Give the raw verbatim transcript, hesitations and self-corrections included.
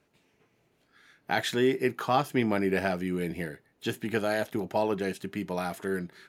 Actually, it cost me money to have you in here, just because I have to apologize to people after and